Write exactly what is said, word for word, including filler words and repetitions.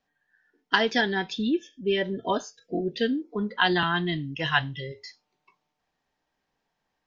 Alternativ werden Ostgoten und Alanen gehandelt.